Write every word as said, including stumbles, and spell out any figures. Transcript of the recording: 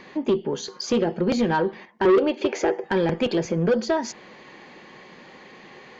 tipus siga provisional el límit fixat en l'article cent dotze.